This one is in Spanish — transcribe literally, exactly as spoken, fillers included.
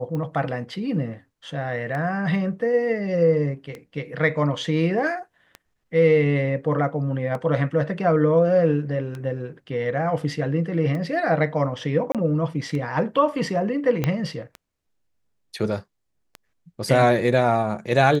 unos parlanchines. O sea, era gente que, que reconocida eh, por la comunidad. Por ejemplo, este que habló del, del, del que era oficial de inteligencia, era reconocido como un oficial, alto oficial de inteligencia. Chuta. O En- sea, era, era